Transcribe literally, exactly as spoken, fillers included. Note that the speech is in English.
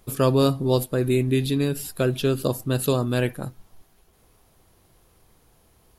The use of rubber was by the indigenous cultures of Mesoamerica.